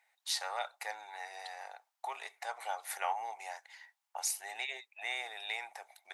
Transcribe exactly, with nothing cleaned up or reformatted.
سواء كان آه، كل التبغ في العموم يعني. أصل ليه ليه اللي أنت